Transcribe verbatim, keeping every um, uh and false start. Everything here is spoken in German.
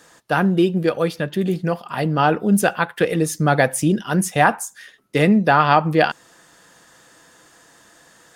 dann legen wir euch natürlich noch einmal unser aktuelles Magazin ans Herz, denn da haben wir